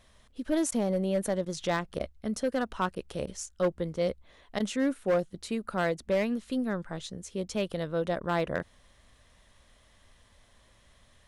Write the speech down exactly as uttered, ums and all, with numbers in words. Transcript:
He put his hand in the inside of his jacket and took out a pocket case, opened it, and drew forth the two cards bearing the finger impressions he had taken of Odette Rider.